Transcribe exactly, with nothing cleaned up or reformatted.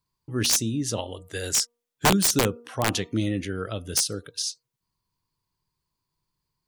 oversees all of this? Who's the project manager of the circus?